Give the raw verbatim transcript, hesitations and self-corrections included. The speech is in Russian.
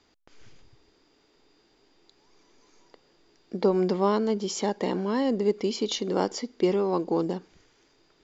дом два на десятое мая две тысячи двадцать первого года